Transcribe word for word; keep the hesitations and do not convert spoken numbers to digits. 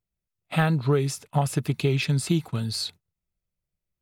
hand-wrist ossification sequence.